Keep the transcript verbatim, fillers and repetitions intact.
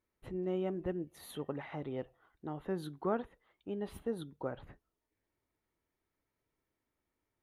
Tenna-am-d ad am-d-ssuɣ leḥrir neɣ tazewwart? Ini-as tazewwart.